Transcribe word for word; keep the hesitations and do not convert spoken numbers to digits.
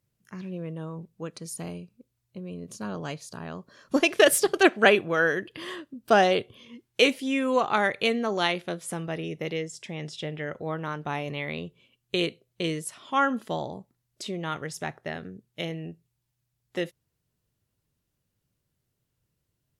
I don't even know what to say. I mean, it's not a lifestyle. Like, that's not the right word. But if you are in the life of somebody that is transgender or non-binary, it is harmful to not respect them in the